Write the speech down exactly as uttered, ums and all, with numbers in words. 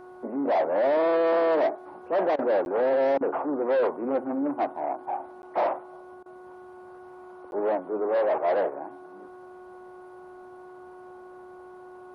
ကြီးတာပဲတဲ့ဖြတ်တတ်တော့လေလို့သူ့သဘောဒီလိုသင်မျိုးမှတ်ထားဘုရားသူ့သဘောကဗါတဲ့က